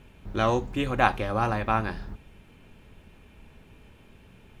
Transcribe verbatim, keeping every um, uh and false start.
แล้วพี่เขาด่าแกว่าอะไรบ้างอะ